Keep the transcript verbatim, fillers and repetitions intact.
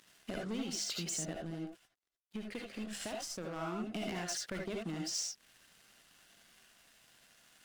At least, he said at length, you could confess the wrong and ask forgiveness.